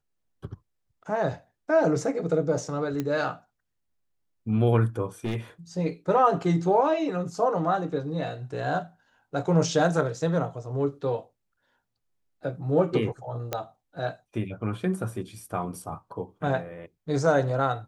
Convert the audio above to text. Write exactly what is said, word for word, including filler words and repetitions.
Eh, eh, lo sai che potrebbe essere una bella idea. Molto, sì. Sì, però anche i tuoi non sono male per niente, eh. La conoscenza, per esempio, è una cosa molto, è molto E profonda. Eh, sì, la conoscenza sì ci sta un sacco. eh, Eh, io sarei ignorante.